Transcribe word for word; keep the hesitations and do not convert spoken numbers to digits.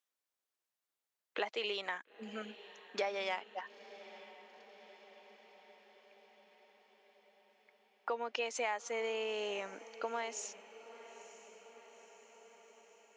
Plastilina, ujú. Ya, ya, ya, ya. Como que se hace de ¿cómo es?